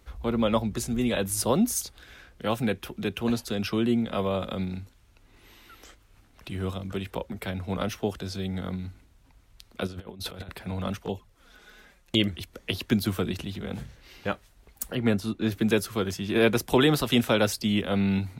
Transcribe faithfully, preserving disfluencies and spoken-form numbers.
Heute mal noch ein bisschen weniger als sonst. Wir hoffen, der, der Ton ist zu entschuldigen, aber ähm, die Hörer, würde ich behaupten, keinen hohen Anspruch. Deswegen, ähm, also wer uns hört, hat keinen hohen Anspruch. Eben. Ich, ich bin zuversichtlich, Julian. Ja. Ich bin, ich bin sehr zuversichtlich. Das Problem ist auf jeden Fall, dass die, ähm,